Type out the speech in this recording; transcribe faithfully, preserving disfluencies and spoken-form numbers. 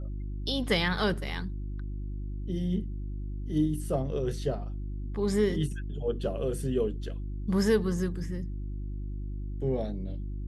一怎样，二怎样？一一上二下，不是。一是左脚，二是右脚，不是不是不是。不然呢？